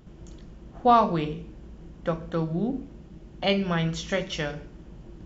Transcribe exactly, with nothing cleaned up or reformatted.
Huawei Doctor Wu and Mind Stretcher